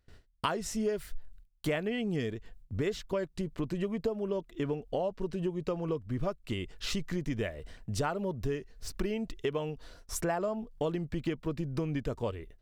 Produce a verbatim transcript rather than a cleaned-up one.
ICF ক্যানোয়িংয়ের বেশ কয়েকটি প্রতিযোগিতামূলক এবং অ-প্রতিযোগিতামূলক বিভাগকে স্বীকৃতি দেয়, যার মধ্যে স্প্রিন্ট এবং স্ল্যালম অলিম্পিকে প্রতিদ্বন্দ্বিতা করে।